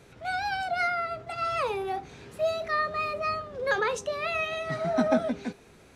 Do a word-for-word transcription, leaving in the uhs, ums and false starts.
Meron, meron, si Kamezang, namaste.